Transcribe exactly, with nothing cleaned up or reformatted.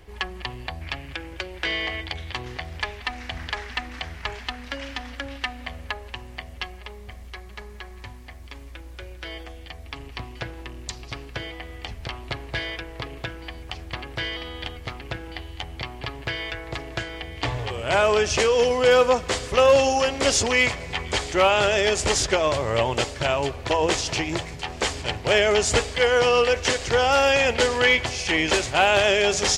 How is your river flowing this week? Dry as the scar on a cowboy's cheek. And where is the girl that you're trying to reach? She's as high as the